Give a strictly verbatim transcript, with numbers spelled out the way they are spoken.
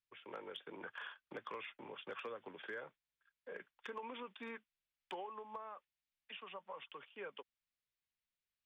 να είναι στην νεκρόσιμο, στην εχθροδακολουθία. Ε, και νομίζω ότι το όνομα, ίσως από αστοχία, το